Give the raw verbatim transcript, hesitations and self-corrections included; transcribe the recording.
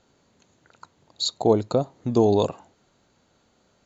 сколько доллар